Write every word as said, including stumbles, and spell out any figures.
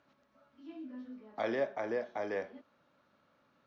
але але але